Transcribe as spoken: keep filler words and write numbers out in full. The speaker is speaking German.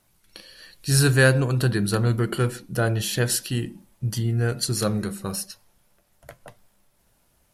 Diese werden unter dem Sammelbegriff Daniszewski-Diene zusammengefasst.